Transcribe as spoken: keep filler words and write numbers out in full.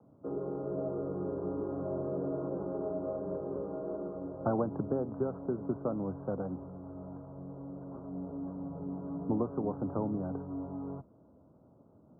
I went to bed just as the sun was setting. Melissa wasn't home yet.